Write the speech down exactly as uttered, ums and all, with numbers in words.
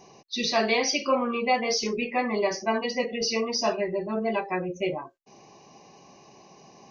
Sus aldeas y comunidades se ubican en las grandes depresiones alrededor de la cabecera.